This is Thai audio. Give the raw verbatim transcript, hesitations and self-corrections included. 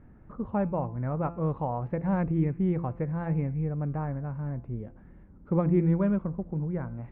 คือคอยบอกเลยนะว่าแบบเออขอเซตห้านาทีนะพี่ขอเซตห้านาทีนะพี่แล้วมันได้ไหมล่ะห้านาทีอ่ะคือบางทีนี้เว้นเป็นคนควบคุมทุกอย่างไง